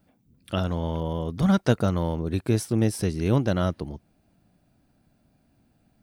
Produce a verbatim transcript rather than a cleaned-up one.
あの、どなたかのリクエストメッセージで読んだなと思っ